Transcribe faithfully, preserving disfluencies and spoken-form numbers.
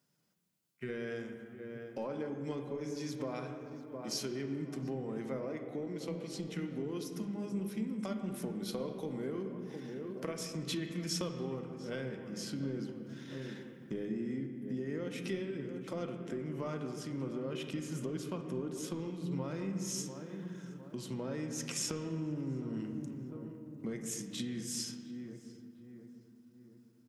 É, olha alguma coisa e diz, bah, isso aí é muito bom. Aí vai lá e come só pra sentir o gosto, mas no fim não tá com fome, só comeu pra sentir aquele sabor. É, isso mesmo. E aí, e aí eu acho que, é, claro, tem vários assim, mas eu acho que esses dois fatores são os mais, os mais que são, como é que se diz?